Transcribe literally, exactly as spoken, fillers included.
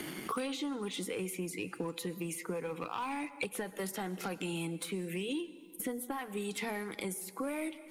equation, which is A C is equal to V squared over R, except this time plugging in two V. Since that V term is squared,